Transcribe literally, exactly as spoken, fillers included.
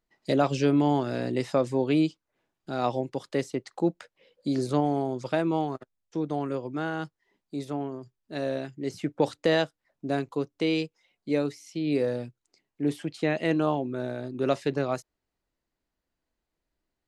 est largement euh, les favoris à remporter cette coupe. Ils ont vraiment euh, tout dans leurs mains. Ils ont euh, les supporters d'un côté. Il y a aussi euh, le soutien énorme euh, de la fédération.